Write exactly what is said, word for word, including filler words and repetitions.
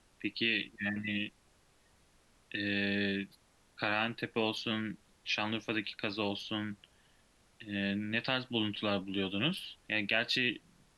Peki yani e, Karahantepe olsun, Şanlıurfa'daki kazı olsun, e, ne tarz buluntular buluyordunuz? Yani gerçi